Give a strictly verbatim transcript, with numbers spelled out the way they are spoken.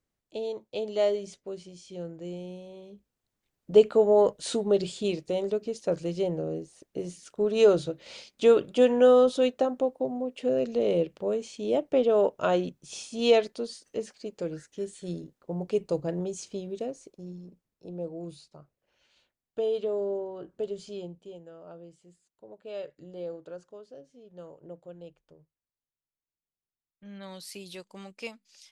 en, en la disposición de, de cómo sumergirte en lo que estás leyendo. Es, es curioso. Yo, yo no soy tampoco mucho de leer poesía, pero hay ciertos escritores que sí, como que tocan mis fibras y, y me gusta. Pero, pero sí entiendo, a veces como que leo otras cosas y no, no conecto. No, sí, yo como que